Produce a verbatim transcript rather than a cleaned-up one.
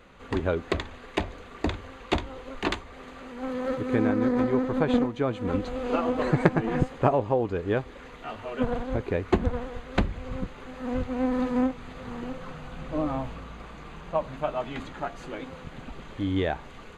we hope. Okay, now in your professional judgment, that'll hold it, please. That'll hold it, yeah? That'll hold it. Okay. Wow. Apart from the fact that I've used a cracked slate. Yeah.